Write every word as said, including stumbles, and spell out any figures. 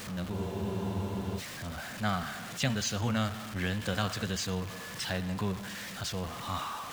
那不啊，那这样的时候呢，人得到这个的时候，才能够他说啊，